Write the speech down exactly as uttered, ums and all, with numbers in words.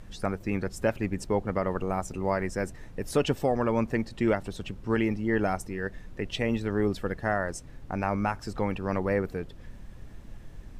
just on a theme that's definitely been spoken about over the last little while. He says it's such a Formula One thing to do after such a brilliant year last year. They changed the rules for the cars, and now Max is going to run away with it.